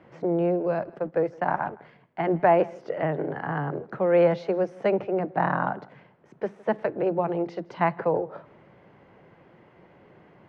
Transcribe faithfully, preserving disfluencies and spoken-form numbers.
new work for Busan. And based in um, Korea, she was thinking about specifically wanting to tackle